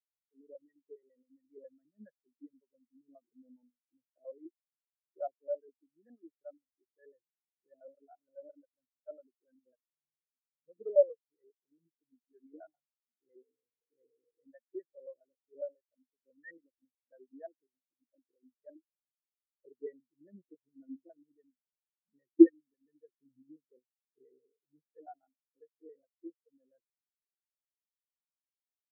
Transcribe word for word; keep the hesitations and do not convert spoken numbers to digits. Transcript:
seguramente en el día de mañana, si el tiempo continúa como, como está hoy, va a poder decir bien y esperamos que ustedes puedan haberla, haberla transitado, lo puedan ver. Nosotros los que tenemos como prioridad eh, eh, el acceso a los ciudadanos a nosotros médicos, a nuestra habilidad, que es importante provincial, porque entendemos que es fundamental, miren, me decía el intendente hace unos minutos, eh, dice la mano, por eso el acceso en el